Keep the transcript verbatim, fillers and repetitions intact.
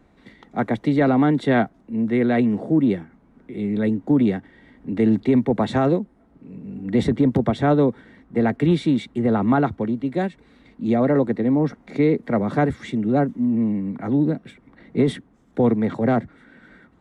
a Castilla-La Mancha de la injuria, eh, la incuria del tiempo pasado, de ese tiempo pasado, de la crisis y de las malas políticas, y ahora lo que tenemos que trabajar, sin dudar a dudas, es por mejorar,